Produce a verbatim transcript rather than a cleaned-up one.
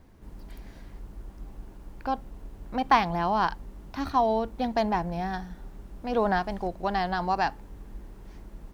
ก็ไม่แต่งแล้วอะถ้าเขายังเป็นแบบนี้ไม่รู้นะเป็นกูกูก็แนะนำว่าแบบ